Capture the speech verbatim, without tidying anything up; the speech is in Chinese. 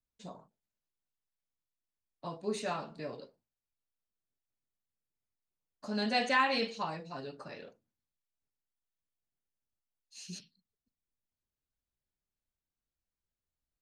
手哦，不需要溜的，可能在家里跑一跑就可以了。